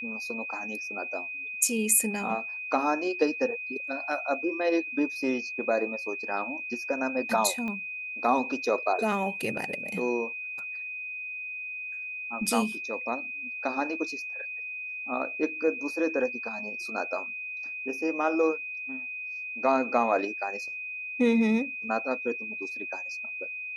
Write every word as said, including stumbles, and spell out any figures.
हम्म, सुनो कहानी एक सुनाता हूँ। जी सुनाओ। आ, कहानी कई तरह की अ, अ, अभी मैं एक वेब सीरीज के बारे में सोच रहा हूँ जिसका नाम है गांव। अच्छा। गांव की चौपाल। गाँव के बारे में। तो हाँ, गांव की जी। चौपाल। कहानी कुछ इस तरह से है। आ, एक दूसरे तरह की कहानी सुनाता हूँ। जैसे मान लो हम्म, गांव गांव वाली कहानी हम्म हम्म। सुनाता हूँ, फिर तुम्हें दूसरी कहानी सुनाऊंगा।